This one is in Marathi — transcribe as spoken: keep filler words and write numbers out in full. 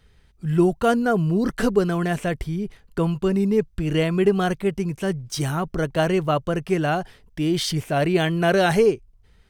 लोकांना मूर्ख बनवण्यासाठी कंपनीने पिरॅमिड मार्केटिंगचा ज्या प्रकारे वापर केला ते शिसारी आणणारं आहे.